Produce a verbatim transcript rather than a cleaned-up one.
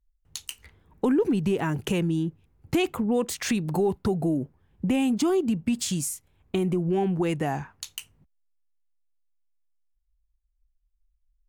Olumide and Kemi take road trip go Togo. They enjoy the beaches and the warm weather.